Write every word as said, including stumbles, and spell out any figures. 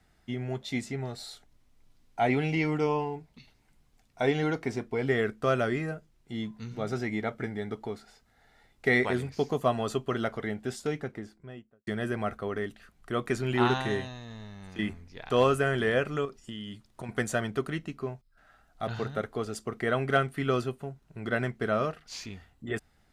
Y muchísimos. Hay un libro, hay un libro que se puede leer toda la vida y Ujú. vas a seguir aprendiendo cosas. Que ¿Cuál es un es? poco famoso por la corriente estoica, que es Meditaciones de Marco Aurelio. Creo que es un libro que Ah, sí, ya. todos deben leerlo y con pensamiento crítico Ajá. aportar cosas, porque era un gran filósofo, un gran emperador, Sí. y